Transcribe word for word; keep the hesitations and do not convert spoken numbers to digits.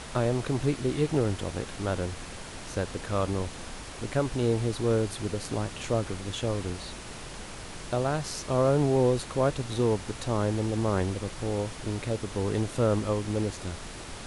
"I am completely ignorant of it, madam," said the cardinal, accompanying his words with a slight shrug of the shoulders. "Alas, our own wars quite absorb the time and the mind of a poor, incapable, infirm old minister.